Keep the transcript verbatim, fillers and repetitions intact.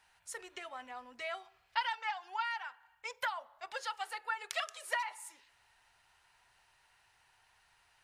Você me deu o anel, não deu? Era meu, não era? Então, eu podia fazer com ele o que eu quisesse!